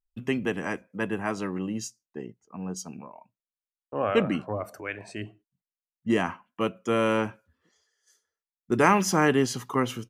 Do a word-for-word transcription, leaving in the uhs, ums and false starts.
think that it ha- that it has a release date, unless I'm wrong. Well, Could be. We'll have to wait and see. Yeah, but uh, the downside is, of course, with